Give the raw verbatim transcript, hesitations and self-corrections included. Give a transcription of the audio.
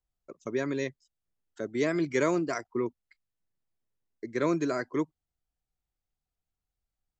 فبيعمل ايه؟ فبيعمل جراوند على الكلوك. الجراوند اللي على الكلوك